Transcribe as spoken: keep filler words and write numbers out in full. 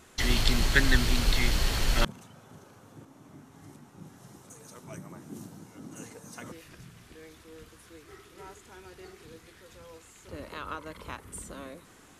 so you can pin them into uh, our other cats, so